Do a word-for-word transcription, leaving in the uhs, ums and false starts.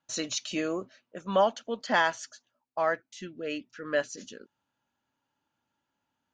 Message queue if multiple tasks are to wait for messages.